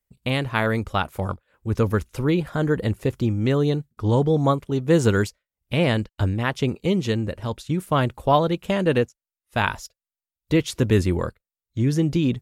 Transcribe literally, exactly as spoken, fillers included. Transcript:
and hiring platform with over three hundred fifty million global monthly visitors and a matching engine that helps you find quality candidates fast. Ditch the busy work. Use Indeed